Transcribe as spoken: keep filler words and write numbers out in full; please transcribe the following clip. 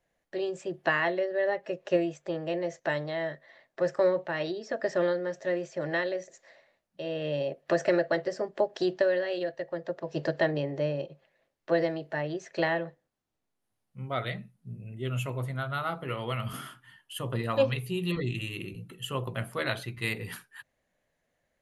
Principales, ¿verdad? Que, que distinguen España, pues como país o que son los más tradicionales. Eh, pues que me cuentes un poquito, ¿verdad? Y yo te cuento un poquito también de, pues de mi país, claro. Vale, yo no suelo cocinar nada, pero bueno, suelo pedir a domicilio y suelo comer fuera, así que